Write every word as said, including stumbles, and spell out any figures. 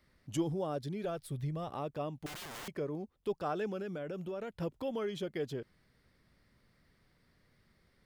જો હું આજની રાત સુધીમાં આ કામ પૂરું નહીં કરું, તો કાલે મને મેડમ દ્વારા ઠપકો મળી શકે છે.